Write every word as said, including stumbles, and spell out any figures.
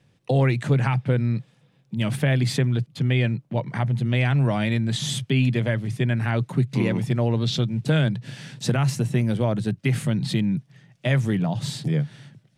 or it could happen, you know, fairly similar to me and what happened to me and Ryan in the speed of everything and how quickly mm. everything all of a sudden turned. So that's the thing as well. There's a difference in every loss. Yeah.